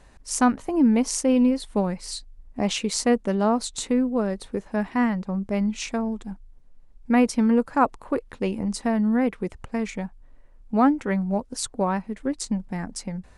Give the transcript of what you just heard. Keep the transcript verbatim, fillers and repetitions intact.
Something in Miss Celia's voice, as she said the last two words with her hand on Ben's shoulder, made him look up quickly and turn red with pleasure, wondering what the squire had written about him.